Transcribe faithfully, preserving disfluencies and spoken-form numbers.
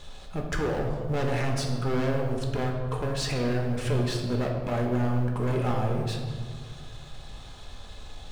O'Toole led a handsome girl with dark coarse hair and a face lit up by round grey eyes.